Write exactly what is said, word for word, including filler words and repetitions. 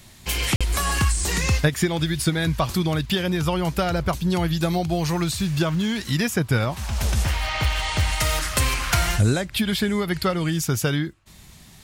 Excellent début de semaine partout dans les Pyrénées-Orientales, à Perpignan évidemment. Bonjour le Sud, bienvenue, il est sept heures. L'actu de chez nous avec toi Loris, salut.